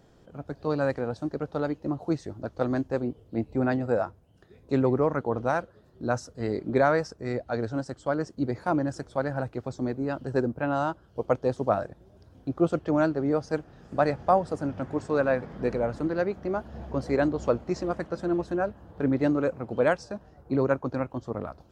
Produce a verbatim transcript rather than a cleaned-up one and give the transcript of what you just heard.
respecto de la declaración que prestó la víctima en juicio, de actualmente veintiún años de edad, que logró recordar las eh, graves eh, agresiones sexuales y vejámenes sexuales a las que fue sometida desde temprana edad por parte de su padre. Incluso el tribunal debió hacer varias pausas en el transcurso de la declaración de la víctima, considerando su altísima afectación emocional, permitiéndole recuperarse y lograr continuar con su relato.